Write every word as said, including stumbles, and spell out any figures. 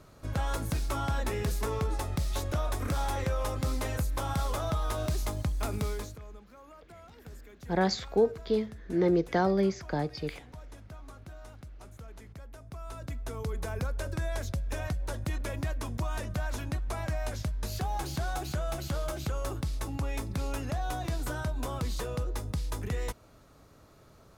Танцы понеслось, чтоб району не спалось. А ну и что нам холода? Раскопки на металлоискатель.